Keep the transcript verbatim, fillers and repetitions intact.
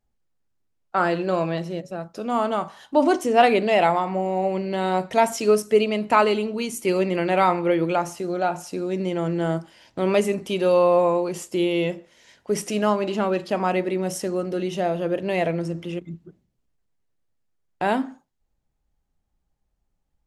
Ah, il nome, sì, esatto. No, no. Boh, forse sarà che noi eravamo un eh, classico sperimentale linguistico, quindi non eravamo proprio classico classico, quindi non, non ho mai sentito questi, questi nomi, diciamo, per chiamare primo e secondo liceo, cioè per noi erano semplicemente... Eh?